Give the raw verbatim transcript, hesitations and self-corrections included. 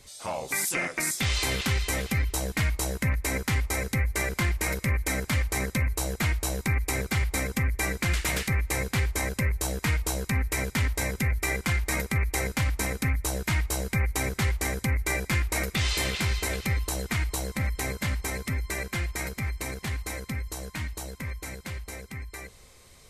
House sex.